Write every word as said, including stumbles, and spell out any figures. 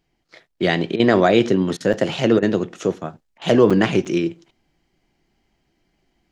يعني ايه نوعية المسلسلات الحلوة اللي انت كنت بتشوفها؟ حلوة من ناحية ايه؟